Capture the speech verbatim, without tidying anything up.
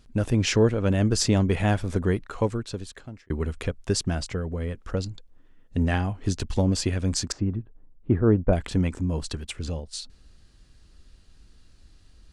Nothing short of an embassy on behalf of the great coverts of his country would have kept this master away at present, and now, his diplomacy having succeeded, he hurried back to make the most of its results.